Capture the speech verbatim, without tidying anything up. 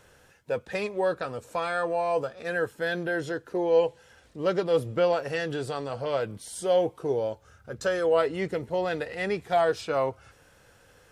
The paintwork on the firewall, the inner fenders are cool. Look at those billet hinges on the hood. So cool. I tell you what, you can pull into any car show.